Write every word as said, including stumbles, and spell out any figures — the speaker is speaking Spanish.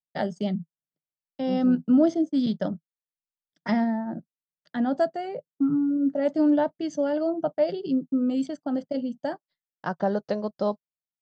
al cien. Ujú. Em, muy sencillito. Ah, anótate, mm, tráete un lápiz o algo, un papel y me dices cuando estés lista. Acá lo tengo todo